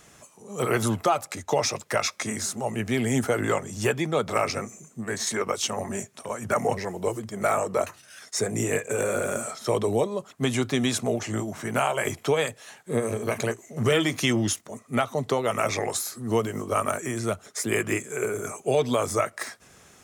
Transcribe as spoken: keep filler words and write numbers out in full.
rezultatski košarkaški smo mi bili inferiorni. Jedino je Dražen mislio da ćemo mi to i da možemo dobiti. Naravno da se nije e, to dogodilo. Međutim, mi smo ušli u finale i to je e, dakle, veliki uspon. Nakon toga, nažalost, godinu dana iza slijedi e, odlazak